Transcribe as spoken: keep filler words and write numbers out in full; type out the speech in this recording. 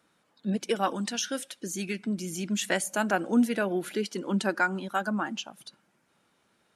Mit ihrer Unterschrift besiegelten die sieben Schwestern dann unwiderruflich den Untergang ihrer Gemeinschaft.